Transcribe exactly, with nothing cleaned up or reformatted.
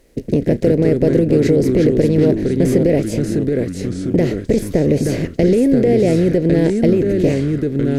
которые мои подруги уже успели про него насобирать. Да, представлюсь. Линда Леонидовна Литке.